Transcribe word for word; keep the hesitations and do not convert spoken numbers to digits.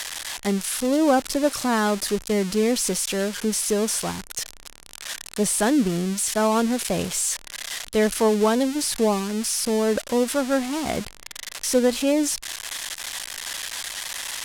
and flew up to the clouds with their dear sister who still slept. The sunbeams fell on her face, therefore one of the swans soared over her head, so that his